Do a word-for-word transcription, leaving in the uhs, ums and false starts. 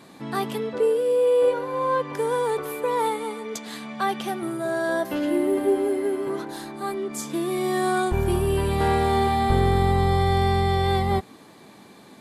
I can be your good friend. I can love you until the